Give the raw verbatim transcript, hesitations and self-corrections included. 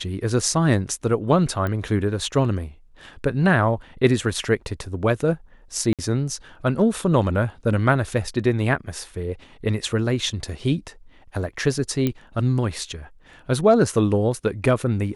is a science that at one time included astronomy, but now it is restricted to the weather, seasons, and all phenomena that are manifested in the atmosphere in its relation to heat, electricity, and moisture, as well as the laws that govern the